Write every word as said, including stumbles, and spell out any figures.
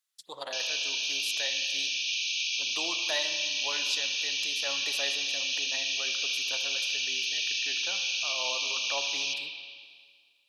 को हराया था, जो कि उस टाइम की दो टाइम वर्ल्ड चैंपियन थी, seventy five and seventy nine world cup जीता था वेस्ट इंडीज़ ने क्रिकेट का, और वो टॉप टीम थी।